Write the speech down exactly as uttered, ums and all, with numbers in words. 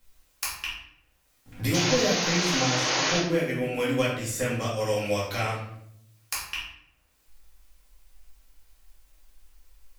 Thigũkũ ya Christmas ĩkũngũyagĩrwo mweri wa December oro mwaka.